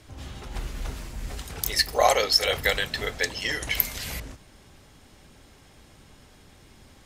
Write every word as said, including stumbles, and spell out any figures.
These grottos that I've got into have been huge.